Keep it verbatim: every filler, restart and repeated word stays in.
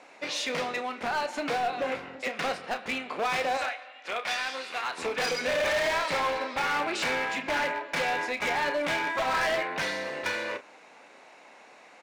Shoot only one passenger. It must have been quite a sight. The man was not so deadly. I told him how we should unite, get together and fight.